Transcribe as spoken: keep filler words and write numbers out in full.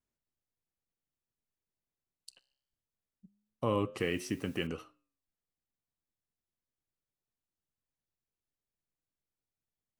Ok, sí te entiendo.